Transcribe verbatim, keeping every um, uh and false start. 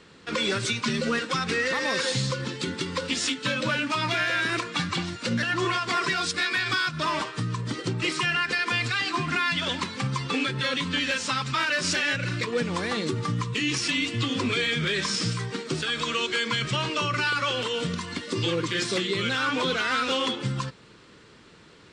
Si te vuelvo a ver, vamos. Y si te vuelvo a ver, te juro por Dios que me mato. Quisiera que me caiga un rayo, un meteorito y desaparecer. Qué bueno, eh. Y si tú me ves, seguro que me pongo raro, porque estoy enamorado.